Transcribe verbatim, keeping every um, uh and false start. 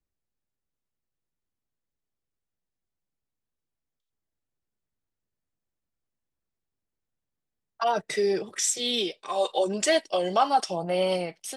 아, 그, 혹시, 어, 언제, 얼마나 전에